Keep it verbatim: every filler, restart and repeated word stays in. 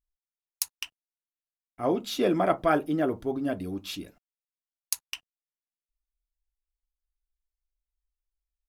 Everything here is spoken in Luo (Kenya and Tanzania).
Auchiel mar apal inyalo pog nyadi auchiel.